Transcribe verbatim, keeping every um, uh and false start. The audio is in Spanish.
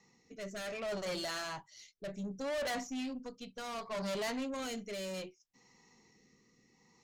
empezar lo de la, la pintura, así un poquito con el ánimo entre